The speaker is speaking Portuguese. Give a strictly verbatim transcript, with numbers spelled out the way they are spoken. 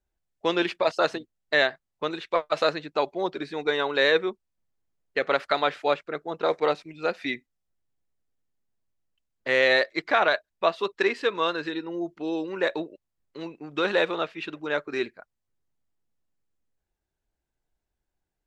Quando eles passassem, é, quando eles passassem de tal ponto, eles iam ganhar um level, que é pra ficar mais forte pra encontrar o próximo desafio. É, e cara, passou três semanas, ele não upou um, le- um, um- dois levels na ficha do boneco dele, cara.